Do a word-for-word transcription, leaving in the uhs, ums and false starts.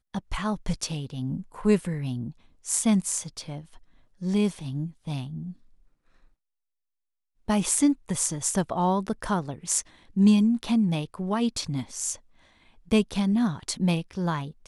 a palpitating, quivering, sensitive, living thing. By synthesis of all the colors, men can make whiteness. They cannot make light.